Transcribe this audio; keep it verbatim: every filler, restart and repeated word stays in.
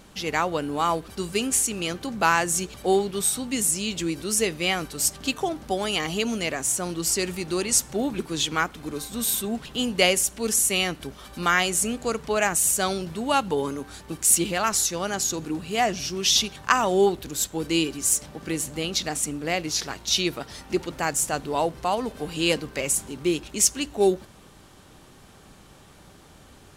geral anual do vencimento base ou do subsídio e dos eventos que compõem a remuneração dos servidores públicos de Mato Grosso do Sul em dez por cento, mais incorporação do abono, no que se relaciona sobre o reajuste a outros poderes. O presidente da Assembleia Legislativa, deputado estadual Paulo Corrêa, do P S D B, explicou